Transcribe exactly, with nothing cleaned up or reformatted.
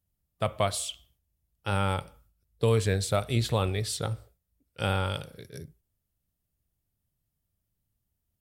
tapas ää, toisensa Islannissa ää,